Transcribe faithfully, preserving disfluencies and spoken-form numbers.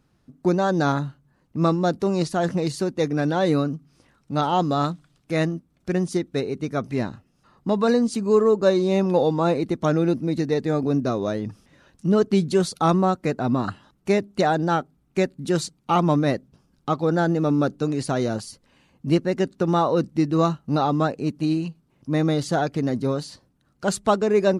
kunana, mamatong isa nga iso ti agnanayon, nga ama, ken prinsipe iti kapya. Mabalin siguro gayem nga umay iti panunot mo iti deto yung agundaway. No ti Diyos ama ket ama, ket ti anak ket Diyos ama met. Ako na ni mamatong Isayas, di pa ket tumaod ti dua nga ama iti may maysa akin na Diyos. Kas pagarigan